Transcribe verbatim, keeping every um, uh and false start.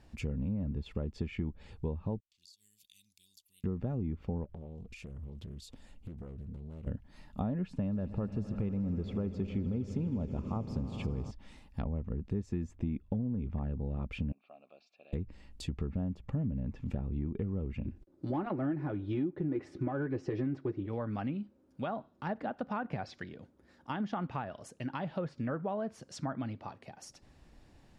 journey, and this rights issue will help preserve and build greater value for all shareholders, he wrote in the letter. I understand that participating in this rights issue may seem like a Hobson's choice. However, this is the only viable option in front of us today to prevent permanent value erosion. Want to learn how you can make smarter decisions with your money? Well, I've got the podcast for you. I'm Sean Piles, and I host NerdWallet's Smart Money Podcast.